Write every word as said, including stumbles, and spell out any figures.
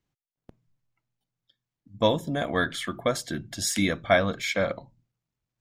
Both networks requested to see a pilot show.